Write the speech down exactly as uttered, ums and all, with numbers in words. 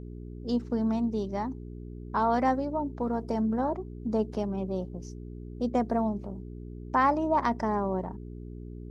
y fui mendiga. Ahora vivo en puro temblor de que me dejes. Y te pregunto, pálida a cada hora,